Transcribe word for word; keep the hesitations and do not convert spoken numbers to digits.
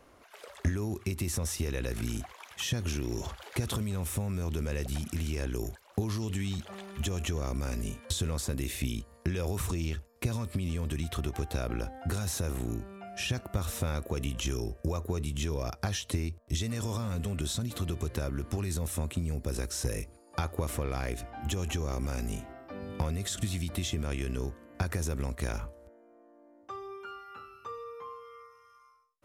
L'eau est essentielle à la vie. Chaque jour, quatre mille enfants meurent de maladies liées à l'eau. Aujourd'hui, Giorgio Armani se lance un défi, leur offrir quarante millions de litres d'eau potable. Grâce à vous, chaque parfum Acquadigio ou Acquadigio à acheter générera un don de cent litres d'eau potable pour les enfants qui n'y ont pas accès. Aqua for Life, Giorgio Armani. En exclusivité chez Marionneau, à Casablanca.